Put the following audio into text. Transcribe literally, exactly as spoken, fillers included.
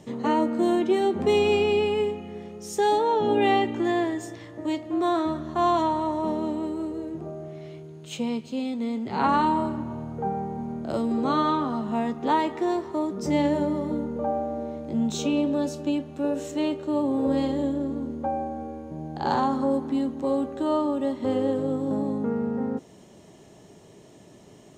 How could you be so reckless with my heart? Checking in and out of my heart like a hotel. And she must be perfect, oh well, I hope you both go to hell.